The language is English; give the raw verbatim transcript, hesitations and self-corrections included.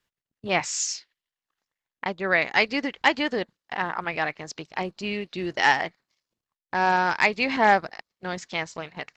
Yes, I do. Right. I do the. I do the. Uh, oh my God, I can't speak. I do do that. Uh, I do have noise canceling headphones.